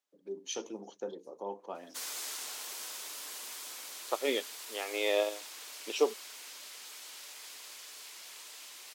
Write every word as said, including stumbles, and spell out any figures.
بشكل مختلف اتوقع يعني. صحيح يعني نشوف